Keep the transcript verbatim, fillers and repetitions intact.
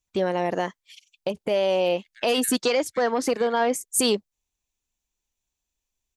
Lástima, la verdad. Este, hey, si quieres podemos ir de una vez. Sí,